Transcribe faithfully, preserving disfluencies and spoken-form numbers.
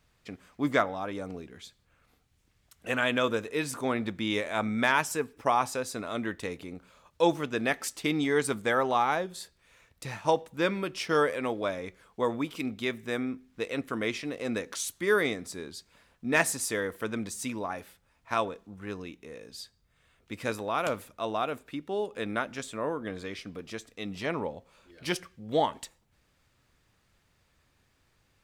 We've got a lot of young leaders. And I know that it is going to be a massive process and undertaking over the next ten years of their lives to help them mature in a way where we can give them the information and the experiences necessary for them to see life how it really is. Because a lot of a lot of people, and not just in our organization, but just in general, yeah. just want